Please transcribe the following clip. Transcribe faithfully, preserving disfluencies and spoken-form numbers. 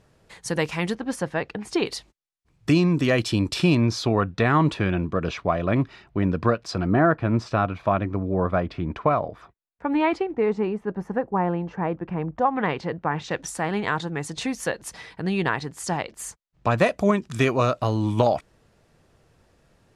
So they came to the Pacific instead. Then the eighteen tens saw a downturn in British whaling when the Brits and Americans started fighting the War of eighteen twelve. From the eighteen thirties, the Pacific whaling trade became dominated by ships sailing out of Massachusetts in the United States. By that point, there were a lot